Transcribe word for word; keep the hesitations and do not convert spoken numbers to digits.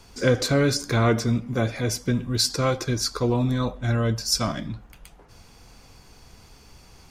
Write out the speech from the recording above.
A terraced garden that has been restored to its colonial era design.